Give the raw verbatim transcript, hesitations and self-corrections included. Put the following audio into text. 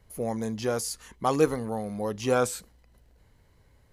formed in just my living room or just